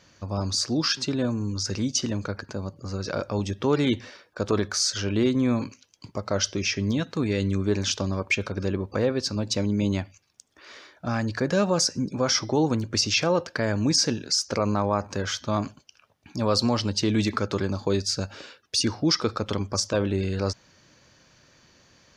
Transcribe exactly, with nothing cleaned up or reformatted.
вам, слушателям, зрителям, как это вот называть, аудитории, которой, к сожалению, пока что еще нету. Я не уверен, что она вообще когда-либо появится, но тем не менее. А никогда вас, вашу голову не посещала такая мысль странноватая, что, возможно, те люди, которые находятся в психушках, которым поставили раз...